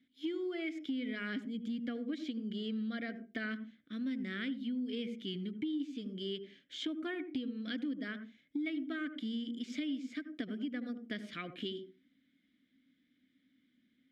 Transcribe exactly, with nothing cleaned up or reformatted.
U ꯑꯦꯁꯀꯤ ꯔꯥꯖꯅꯤꯇꯤ ꯇꯧꯕꯁꯤꯡꯒꯤ ꯃꯔꯛꯇ ꯑꯃꯅ ꯌꯨ ꯑꯦꯁꯀꯤ ꯅꯨꯄꯤꯁꯤꯡꯒꯤ ꯁꯣꯀꯔ ꯇꯤꯝ ꯑꯗꯨꯗ ꯂꯩꯕꯥꯛꯀꯤ ꯏꯁꯩ ꯁꯛꯇꯕꯒꯤꯗꯃꯛꯇ ꯁꯥꯎꯈꯤ꯫